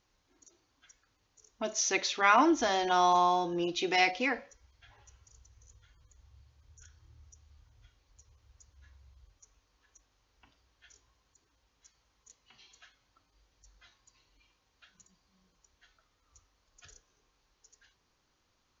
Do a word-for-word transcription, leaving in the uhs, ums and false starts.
with six rounds, and I'll meet you back here.